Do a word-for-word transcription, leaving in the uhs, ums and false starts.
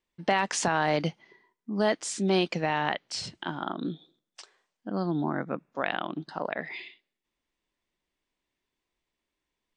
backside, let's make that um, a little more of a brown color.